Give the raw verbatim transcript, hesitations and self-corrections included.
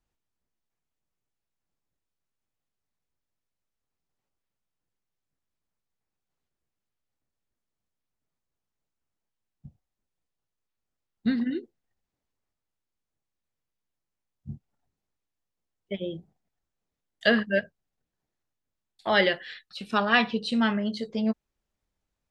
Uhum. Sei. Aham. Olha, te falar que ultimamente eu tenho